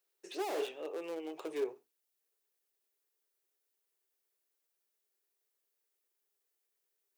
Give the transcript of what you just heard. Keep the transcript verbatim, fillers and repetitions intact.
Episódio? Eu, eu, eu nunca viu.